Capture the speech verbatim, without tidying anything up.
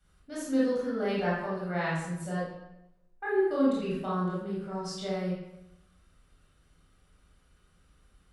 Miss Middleton lay back on the grass and said, "Are you going to be fond of me, Crossjay?"